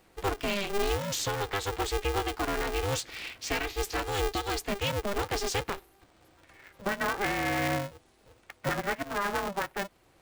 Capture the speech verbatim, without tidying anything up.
porque ni un solo caso positivo de coronavirus se ha registrado en todo este tiempo, ¿no? Que se sepa. Bueno, eh, la verdad que me ha dado bastante